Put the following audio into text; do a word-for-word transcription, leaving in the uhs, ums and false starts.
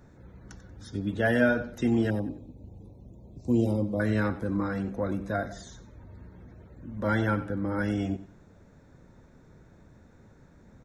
Sriwijaya tim yang punya banyak pemain kualitas, banyak pemain